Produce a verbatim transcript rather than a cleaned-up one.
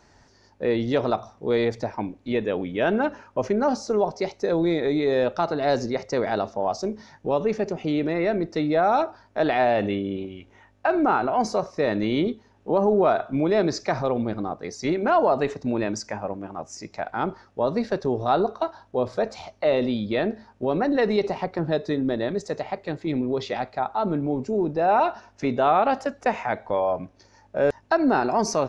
يغلق ويفتحهم يدويا. وفي نفس الوقت يحتوي قاط العازل يحتوي على فواصل وظيفة حماية من التيار العالي. أما العنصر الثاني وهو ملامس كهرومغناطيسي. ما وظيفة ملامس كهرومغناطيسي كأم؟ وظيفته غلق وفتح آليا. ومن الذي يتحكم في هذه الملامس؟ تتحكم فيهم الوشعة كأم الموجودة في دارة التحكم. أما العنصر